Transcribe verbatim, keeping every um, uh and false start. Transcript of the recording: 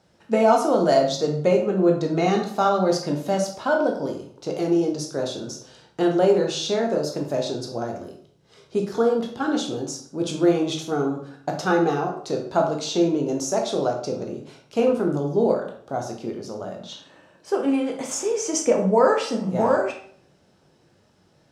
They also allege that Bateman would demand followers confess publicly to any indiscretions and later share those confessions widely. He claimed punishments, which ranged from a timeout to public shaming and sexual activity, came from the Lord, prosecutors allege. So it seems to just get worse and yeah. worse.